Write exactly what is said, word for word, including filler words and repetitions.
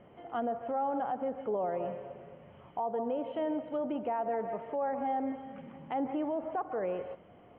on the throne of his glory. All the nations will be gathered before him, and he will separate